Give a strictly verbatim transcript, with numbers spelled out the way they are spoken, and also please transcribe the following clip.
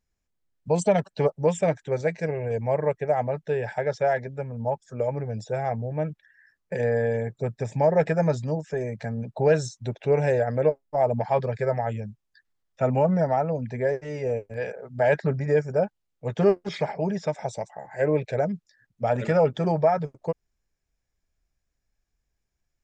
بص انا كنت بص انا كنت بذاكر مره كده، عملت حاجه سيئه جدا من المواقف اللي عمري ما انساها عموما. آه كنت في مره كده مزنوق في كان كويز دكتور هيعمله على محاضره كده معينه. فالمهم يا معلم قمت جاي آه، باعت له البي دي اف ده. قلت له اشرحه لي صفحه صفحه، حلو الكلام. بعد حلو. كده قلت له بعد